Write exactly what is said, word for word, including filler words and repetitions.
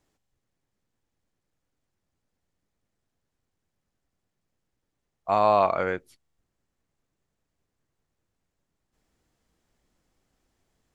Aa, evet.